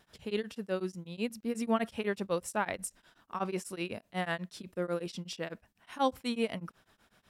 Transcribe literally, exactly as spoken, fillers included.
cater to those needs, because you want to cater to both sides, obviously, and keep the relationship healthy and